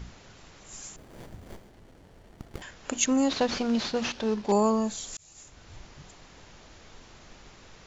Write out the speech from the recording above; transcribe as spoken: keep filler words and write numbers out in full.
почему я совсем не слышу твой голос?